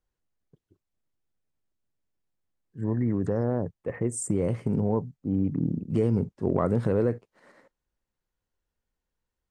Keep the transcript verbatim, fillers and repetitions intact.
جوليو ده تحس يا اخي ان هو بي- بي- جامد. وبعدين خلي بالك،